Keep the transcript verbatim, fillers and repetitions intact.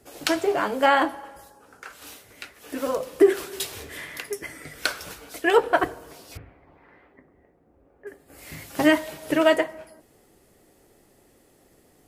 산책 안 가. 들어, 들어, 들어와. 가자, 들어가자.